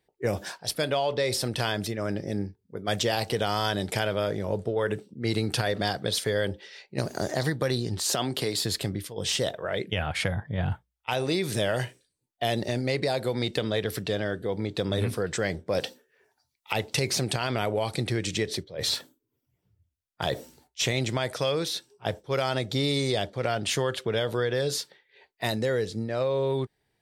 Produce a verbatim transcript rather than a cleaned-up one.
you know, I spend all day sometimes, you know, in, in with my jacket on and kind of a, you know, a board meeting type atmosphere. And, you know, everybody in some cases can be full of shit, right? Yeah, sure. Yeah. I leave there and, and maybe I go meet them later for dinner or go meet them later mm-hmm. for a drink. But I take some time and I walk into a jiu-jitsu place. I change my clothes. I put on a gi, I put on shorts, whatever it is. And there is no